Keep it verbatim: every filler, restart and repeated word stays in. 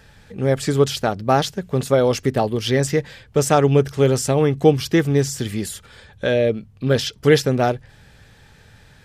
Não é preciso atestado, basta, quando se vai ao hospital de urgência, passar uma declaração em como esteve nesse serviço. Uh, mas, por este andar,